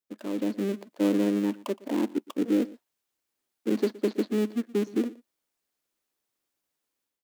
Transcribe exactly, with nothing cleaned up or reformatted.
acabo ya se mete todo lo del narcotráfico y eso. Entonces pues es muy difícil.